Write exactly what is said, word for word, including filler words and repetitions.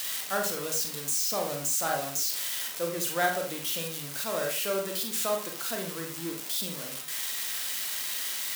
Arthur listened in sullen silence, though his rapidly changing color showed that he felt the cutting rebuke keenly.